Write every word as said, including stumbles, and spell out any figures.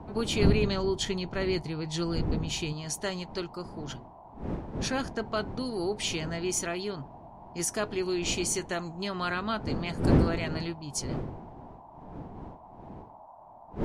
В рабочее время лучше не проветривать жилые помещения, станет только хуже. Шахта поддува общая на весь район, и скапливающиеся там днем ароматы, мягко говоря, на любителя.